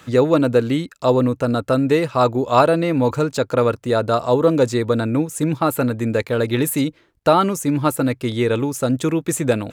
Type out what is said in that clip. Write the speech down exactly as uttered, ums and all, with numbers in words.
ಯೌವನದಲ್ಲಿ, ಅವನು ತನ್ನ ತಂದೆ ಹಾಗೂ ಆರನೇ ಮೊಘಲ್ ಚಕ್ರವರ್ತಿಯಾದ ಔರಂಗಜೇಬನನ್ನು ಸಿಂಹಾಸನದಿಂದ ಕೆಳಗಿಳಿಸಿ, ತಾನು ಸಿಂಹಾಸನಕ್ಕೆ ಏರಲು ಸಂಚು ರೂಪಿಸಿದನು.